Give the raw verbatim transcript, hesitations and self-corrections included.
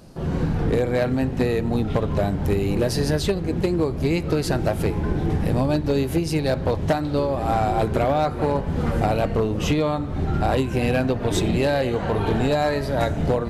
Es realmente muy importante y la sensación que tengo es que esto es Santa Fe. En momentos difíciles apostando a, al trabajo, a la producción, a ir generando posibilidades y oportunidades, a